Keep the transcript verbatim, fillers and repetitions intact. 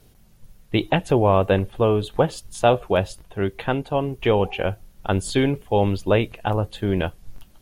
The Etowah then flows west-southwest through Canton, Georgia, and soon forms Lake Allatoona.